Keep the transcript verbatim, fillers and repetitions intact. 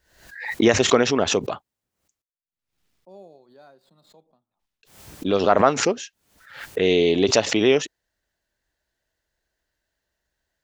y haces con eso una sopa. Oh, ya, es una sopa. Los garbanzos, eh, le echas fideos